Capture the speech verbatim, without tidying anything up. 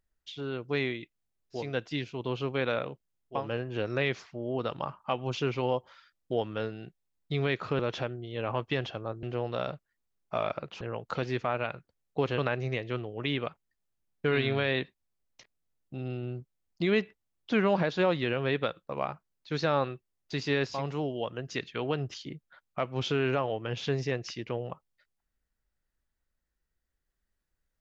是为新的技术都是为了我们人类服务的嘛，而不是说我们因为科的沉迷，然后变成了那种的呃那种科技发展过程，说难听点就奴隶吧，就是因为嗯, 嗯，因为最终还是要以人为本的吧，就像这些帮助我们解决问题，而不是让我们深陷其中嘛。